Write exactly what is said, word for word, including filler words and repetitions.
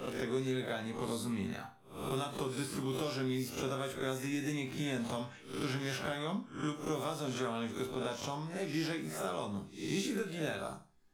tego nielegalnie porozumienia. Ponadto dystrybutorzy mieli sprzedawać pojazdy jedynie klientom, którzy mieszkają lub prowadzą działalność gospodarczą najbliżej ich salonu. Jeśli do dealera